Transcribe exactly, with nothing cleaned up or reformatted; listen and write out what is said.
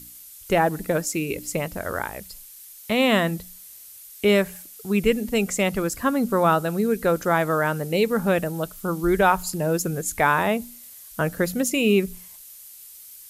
Dad would go see if Santa arrived. And if we didn't think Santa was coming for a while, then we would go drive around the neighborhood and look for Rudolph's nose in the sky on Christmas Eve.